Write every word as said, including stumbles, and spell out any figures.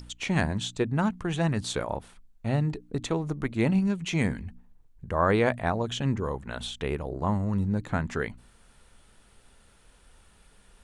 chance did not present itself, and until the beginning of June, Darya Alexandrovna stayed alone in the country.